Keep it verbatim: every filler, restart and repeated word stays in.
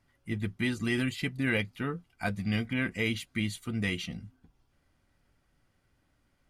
is the Peace Leadership Director at the Nuclear Age Peace Foundation.